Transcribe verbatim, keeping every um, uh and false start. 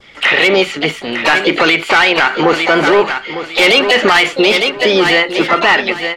Krimis wissen, dass die Polizei nach Mustern sucht, gelingt es meist nicht, diese zu verbergen.